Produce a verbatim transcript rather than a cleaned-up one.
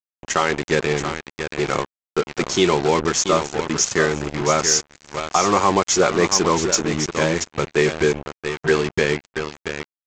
trying to get in, you know, the, the Kino Lorber stuff, at least here in the U S. I don't know how much that makes it over to the U K, but they've been really big, really big.